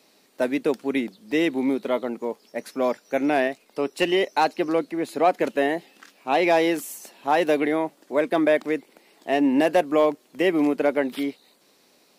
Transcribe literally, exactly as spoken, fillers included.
तभी तो पूरी देवभूमि उत्तराखंड को एक्सप्लोर करना है। तो चलिए आज के ब्लॉग की भी शुरुआत करते हैं। हाय गाइस, हाय दगड़ियों, welcome back with another blog देवभूमि उत्तराखंड की।